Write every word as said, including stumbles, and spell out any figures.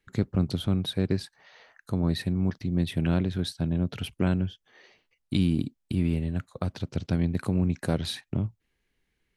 que de pronto son seres, como dicen, multidimensionales o están en otros planos y, y vienen a, a tratar también de comunicarse, ¿no?